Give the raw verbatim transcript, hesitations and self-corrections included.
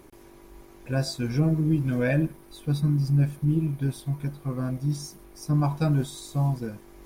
Place Jean Louis Noël, soixante-dix-neuf mille deux cent quatre-vingt-dix Saint-Martin-de-Sanzay